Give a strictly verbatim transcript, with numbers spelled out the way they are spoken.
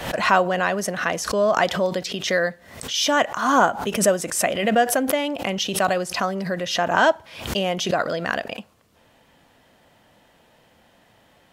how when I was in high school, I told a teacher, shut up, because I was excited about something, and she thought I was telling her to shut up, and she got really mad at me.